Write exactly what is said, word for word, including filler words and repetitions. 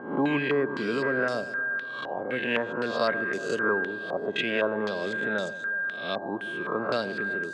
ఉండే పిల్లల వల్ల ఆర్బిట్ నేషనల్ పార్క్ దగ్గరలో బస చేయాలనే ఆలోచన నాకు సుఖంగా అనిపించదు.